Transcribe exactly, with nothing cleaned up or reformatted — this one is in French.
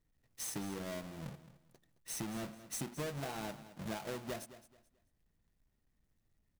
c'est euh, c'est, c'est pas de la, de la haute gaspillage.